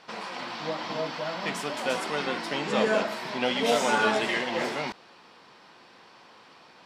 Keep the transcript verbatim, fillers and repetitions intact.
Okay, so look, that's where the train's off. You know, you've got one of those in your, in your room.